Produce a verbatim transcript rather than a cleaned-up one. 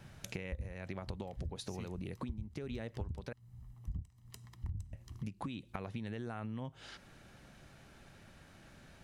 che è arrivato dopo, questo sì. volevo dire. Quindi in teoria Apple potrebbe di qui alla fine dell'anno